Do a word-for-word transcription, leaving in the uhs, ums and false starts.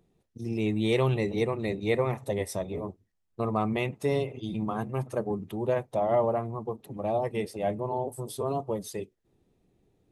Y le dieron, le dieron, le dieron hasta que salió. Normalmente, y más nuestra cultura está ahora mismo acostumbrada a que si algo no funciona, pues se